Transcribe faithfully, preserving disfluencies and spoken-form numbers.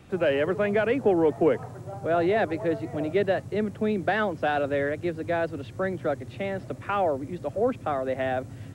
today? Everything got equal real quick. Well, yeah, because when you get that in-between bounce out of there, it gives the guys with a spring truck a chance to power, use the horsepower they have